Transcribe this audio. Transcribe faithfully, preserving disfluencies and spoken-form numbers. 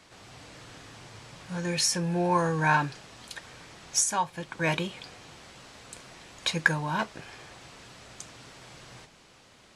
Well, there's some more um, sulfate ready to go up.